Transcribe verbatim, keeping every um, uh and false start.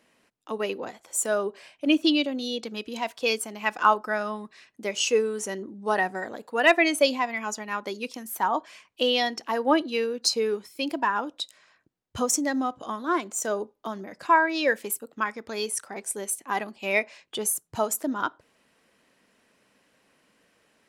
away with. So anything you don't need, maybe you have kids and have outgrown their shoes and whatever, like whatever it is that you have in your house right now that you can sell. And I want you to think about posting them up online. So on Mercari or Facebook Marketplace, Craigslist, I don't care. Just post them up.